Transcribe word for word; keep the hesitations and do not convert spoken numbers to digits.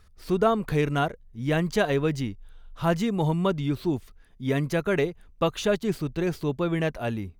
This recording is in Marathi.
सुदाम खैरनार यांच्याऐवजी हाजी मोहम्मद युसूफ यांच्याकडे पक्षाची सूत्रे सोपविण्यात आली.